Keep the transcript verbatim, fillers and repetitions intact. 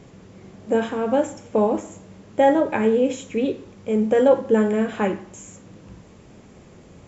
The Harvest Force Telok Ayer Street and Telok Blangah Heights